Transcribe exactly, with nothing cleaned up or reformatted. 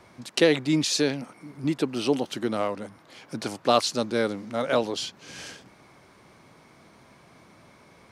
De kerkdiensten niet op de zondag te kunnen houden en te verplaatsen naar, derde, naar elders.